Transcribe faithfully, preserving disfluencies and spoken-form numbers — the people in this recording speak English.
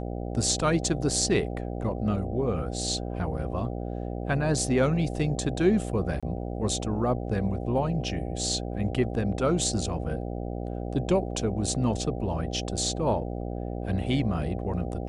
The state of the sick got no worse, however, and as the only thing to do for them was to rub them with lime juice and give them doses of it, the doctor was not obliged to stop, and he made one of the